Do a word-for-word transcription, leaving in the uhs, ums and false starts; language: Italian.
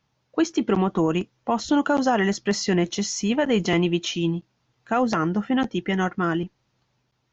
Questi promotori possono causare l'espressione eccessiva dei geni vicini, causando fenotipi anormali.